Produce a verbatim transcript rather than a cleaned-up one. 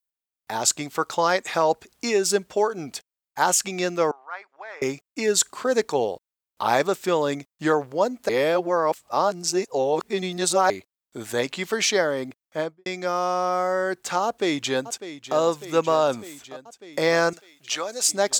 Asking for client help is important. Asking in the right way is critical. I have a feeling you're one thing worth on the organization. Thank you for sharing and being our top agent of the month. And join us next